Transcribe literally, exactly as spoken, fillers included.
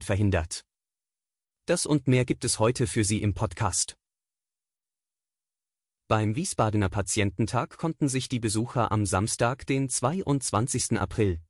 verhindert. Das und mehr gibt es heute für Sie im Podcast. Beim Wiesbadener Patiententag konnten sich die Besucher am Samstag, den zweiundzwanzigsten April,